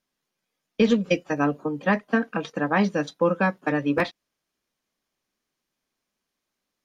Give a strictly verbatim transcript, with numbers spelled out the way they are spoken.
És objecte del contracte els treballs d'esporga per a diverses